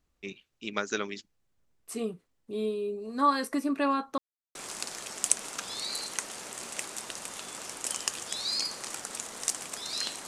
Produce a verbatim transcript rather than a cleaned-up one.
y, y más de lo mismo. Sí, y no, es que siempre va todo.